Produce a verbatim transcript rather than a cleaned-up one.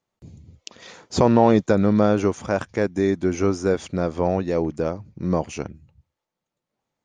Son nom est un hommage au frère cadet de Joseph Navon, Yehuda, mort jeune.